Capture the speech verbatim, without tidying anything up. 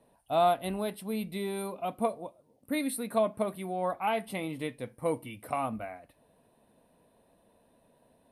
uh, in which we do a po previously called Poke War. I've changed it to Poke Combat.